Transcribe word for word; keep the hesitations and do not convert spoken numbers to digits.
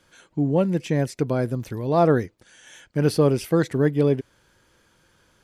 who won the chance to buy them through a lottery. Minnesota's first regulated